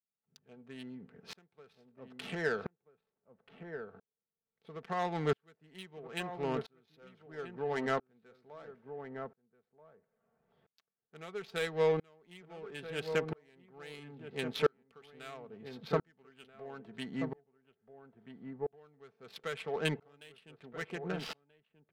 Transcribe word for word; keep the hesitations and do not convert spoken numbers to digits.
and the simplest of care. Of care. So the problem is with the evil the influences as we are growing up in this life. We are growing up in this life. And others say, well, no, evil is just well, simply ingrained in certain personalities. In Some people are just born to be evil. Some people are just born to be evil. Born with a special inclination to wickedness.